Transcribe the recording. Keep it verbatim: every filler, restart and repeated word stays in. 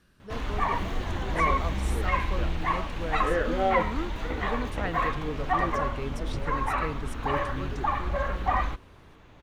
That was the individual of Southern Networks. Mm-hmm. We're going to try and get hold of Delta again so she can explain this goat reading.